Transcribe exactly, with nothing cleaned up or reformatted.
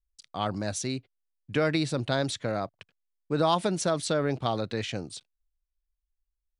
are messy, dirty, sometimes corrupt, with often self-serving politicians.